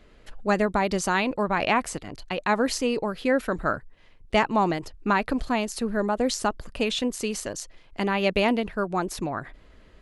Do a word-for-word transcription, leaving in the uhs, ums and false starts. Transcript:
Whether by design or by accident, I ever see or hear from her, that moment my compliance to her mother's supplication ceases, and I abandon her once more.